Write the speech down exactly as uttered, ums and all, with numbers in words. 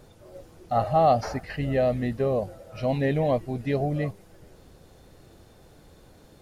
Ah! ah ! s'écria Médor, j'en ai long à vous dérouler.